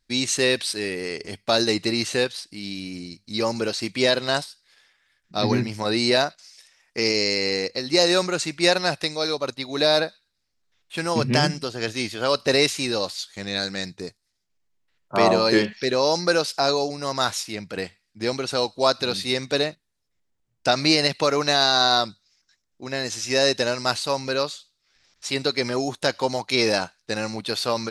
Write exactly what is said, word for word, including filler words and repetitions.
bíceps, eh, espalda y tríceps y, y hombros y piernas. Hago el Ujú. mismo día. Eh, el día de hombros y piernas tengo algo particular. Yo no hago Ujú. tantos ejercicios, hago tres y dos generalmente. Ah, Pero, ok. el, pero hombros hago uno más siempre. De hombros hago cuatro Mm. siempre. También es por una, una necesidad de tener más hombros. Siento que me gusta cómo queda tener muchos hombros.